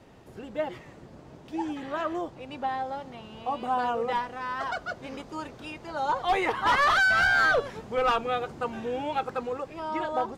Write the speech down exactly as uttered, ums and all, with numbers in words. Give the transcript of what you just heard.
Beli Beb. Gila lu. Ini balon nih. Oh, balon udara. Yang di Turki itu loh. Oh iya. Gue lama gak ketemu, gak ketemu lu. Ya, gila bagus